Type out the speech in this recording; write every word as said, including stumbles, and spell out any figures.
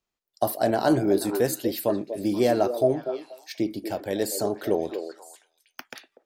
Auf einer Anhöhe südwestlich von Villers-la-Combe steht die Kapelle Saint-Claude.